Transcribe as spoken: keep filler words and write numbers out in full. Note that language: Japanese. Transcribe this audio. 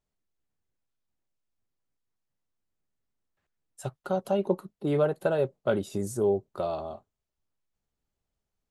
サッカー大国って言われたらやっぱり静岡